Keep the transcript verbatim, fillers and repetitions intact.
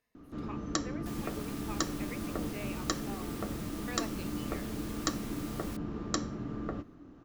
talk. There was a point where we talked every single day on the phone for like a year.